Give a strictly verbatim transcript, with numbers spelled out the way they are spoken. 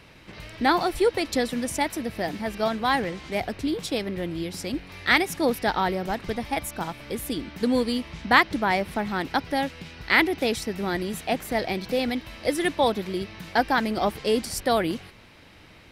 Now, a few pictures from the sets of the film has gone viral where a clean-shaven Ranveer Singh and his co-star Alia Bhatt with a headscarf is seen. The movie, backed by Farhan Akhtar and Ritesh Sidhwani's Excel Entertainment, is reportedly a coming-of-age story